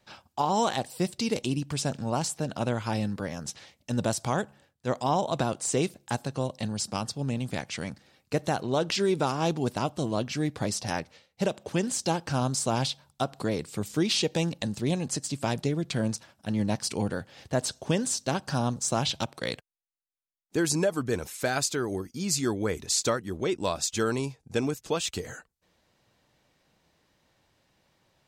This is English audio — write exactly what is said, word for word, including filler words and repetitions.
All at fifty to eighty percent less than other high-end brands. And the best part? They're all about safe, ethical, and responsible manufacturing. Get that luxury vibe without the luxury price tag. Hit up quince.com slash upgrade for free shipping and three sixty-five day returns on your next order. That's quince.com slash upgrade. There's never been a faster or easier way to start your weight loss journey than with PlushCare.